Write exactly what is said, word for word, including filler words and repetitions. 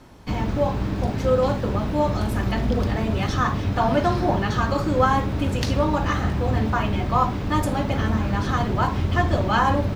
แพ้พวกผงชูรสหรือว่าพวกสารกันบูดอะไรอย่างเงี้ยค่ะแต่ว่าไม่ต้องห่วงนะคะก็คือว่าจริงๆคิดว่างดอาหารพวกนั้นไปเนี่ยก็น่าจะไม่เป็นอะไรแล้วค่ะหรือว่าถ้าเกิดว่าลูก